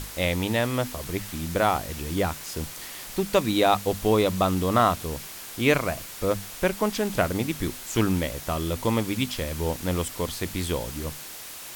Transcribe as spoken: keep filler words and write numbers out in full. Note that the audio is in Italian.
Eminem, Fabri Fibra e J-Ax. Tuttavia ho poi abbandonato il rap per concentrarmi di più sul metal, come vi dicevo nello scorso episodio.